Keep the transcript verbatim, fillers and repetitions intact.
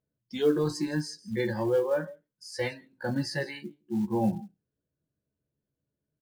Theodosius did however send commissary to Rome.